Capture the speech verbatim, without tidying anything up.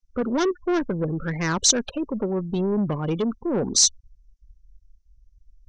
but one-fourth of them, perhaps, are capable of being embodied in films.